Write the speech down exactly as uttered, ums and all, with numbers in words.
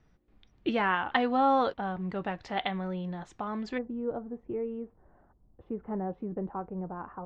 Yeah, I will um, go back to Emily Nussbaum's review of the series. She's kind of she's been talking about how